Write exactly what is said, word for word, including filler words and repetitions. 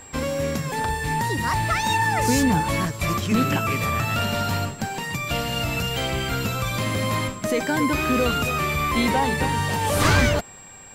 Winner, Mika. Second Crow, Divide.